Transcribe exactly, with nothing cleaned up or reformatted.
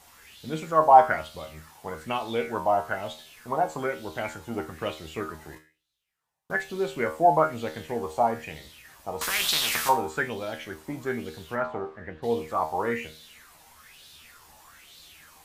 And this is our bypass button. When it's not lit, we're bypassed. And when that's lit, we're passing through the compressor circuitry. Next to this, we have four buttons that control the side chain. Now the side chain is part of the signal that actually feeds into the compressor and controls its operation.